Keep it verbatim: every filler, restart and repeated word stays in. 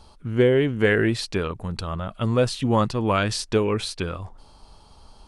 Very, very still, Quintana, unless you want to lie stiller still.